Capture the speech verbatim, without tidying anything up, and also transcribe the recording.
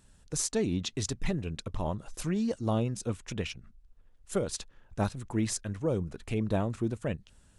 The stage is dependent upon three lines of tradition. First, that of Greece and Rome that came down through the French.